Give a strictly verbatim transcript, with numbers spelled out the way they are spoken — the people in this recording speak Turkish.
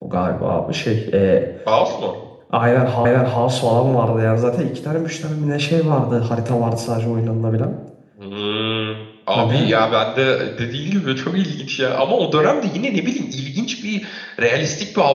O galiba bu şey. E, Kaos mu? aynen aynen House falan vardı yani. Zaten iki tane üç tane mi ne şey vardı. Harita vardı sadece oynanılabilen. Hmm. Abi Hani ya ben de dediğin gibi çok ilginç ya. Ama o dönemde yine ne bileyim ilginç bir realistik bir